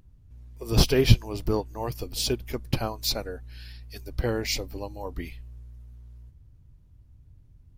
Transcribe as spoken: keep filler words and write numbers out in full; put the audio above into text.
The station was built north of Sidcup town centre in the parish of Lamorbey.